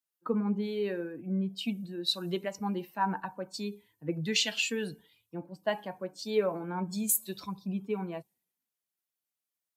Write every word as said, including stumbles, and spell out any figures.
commandé euh, une étude sur le déplacement des femmes à Poitiers avec deux chercheuses. Et on constate qu'à Poitiers, en indice de tranquillité, on est à